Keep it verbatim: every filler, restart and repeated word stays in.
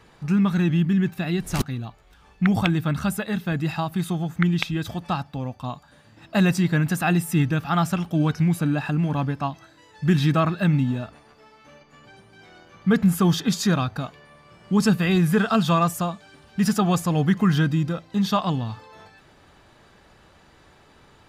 المغربي بالمدفعية الثقيلة، مخلفا خسائر فادحة في صفوف ميليشيات قطاع الطرق التي كانت تسعى لاستهداف عناصر القوات المسلحة المرابطة بالجدار الأمنية. ما تنسوش اشتراك وتفعيل زر الجرس لتتوصلوا بكل جديد إن شاء الله.